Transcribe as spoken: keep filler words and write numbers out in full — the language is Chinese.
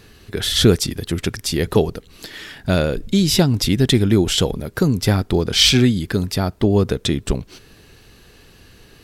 这个设计的，就是这个结构的。呃，意象集的这个六首呢，更加多的诗意，更加多的这种